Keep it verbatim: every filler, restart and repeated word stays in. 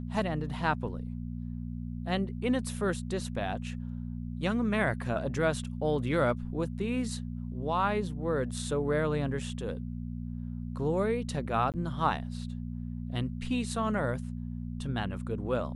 had ended happily. And in its first dispatch, Young America addressed Old Europe with these wise words so rarely understood: "Glory to God in the highest, and peace on earth to men of good will."